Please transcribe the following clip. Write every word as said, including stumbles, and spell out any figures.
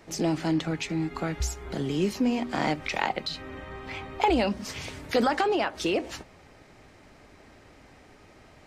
It's no fun torturing a corpse. Believe me, I've tried. Anywho, good luck on the upkeep.